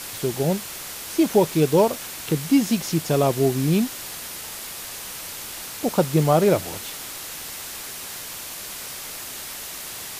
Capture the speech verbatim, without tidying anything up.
secondes. six fois كيدور كديزيكسيتا لا بوبين وكديماري لا فواتير.